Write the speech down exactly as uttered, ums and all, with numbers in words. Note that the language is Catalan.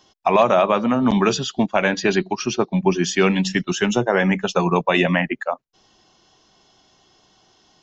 Alhora va donar nombroses conferències i cursos de composició en institucions acadèmiques d'Europa i Amèrica.